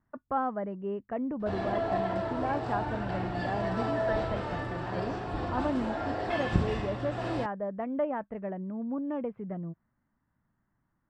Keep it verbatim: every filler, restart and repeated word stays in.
ಹರಪ್ಪವರೆಗೆ ಕಂಡುಬರುವ ತನ್ನ ಶಿಲಾಶಾಸನಗಳಿಂದ ದೃಢೀಕರಿಸಲ್ಪಟ್ಟಂತೆ ಅವನು ಉತ್ತರಕ್ಕೆ ಯಶಸ್ವಿಯಾದ ದಂಡಯಾತ್ರೆಗಳನ್ನು ಮುನ್ನಡೆಸಿದನು.